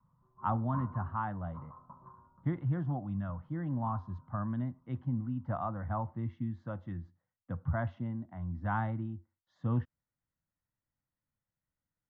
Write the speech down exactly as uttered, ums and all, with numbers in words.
I wanted to highlight it. Here, here's what we know. Hearing loss is permanent. It can lead to other health issues such as depression, anxiety, social